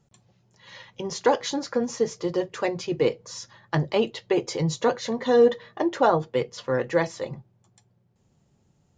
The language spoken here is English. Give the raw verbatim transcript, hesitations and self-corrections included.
Instructions consisted of twenty bits, an eight bit instruction code and twelve bits for addressing.